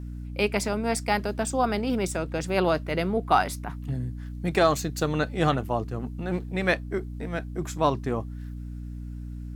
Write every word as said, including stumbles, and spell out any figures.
Eikä se ole myöskään tuota Suomen ihmisoikeusvelvoitteiden mukaista. Mikä on sitten semmoinen ihannevaltio? Nime, nime yksi valtio,